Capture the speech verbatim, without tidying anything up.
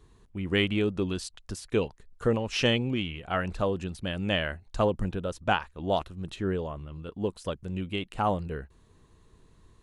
We radioed the list to Skilk. Colonel Shang Li, our intelligence man there, teleprinted us back a lot of material on them that looks like the Newgate calendar.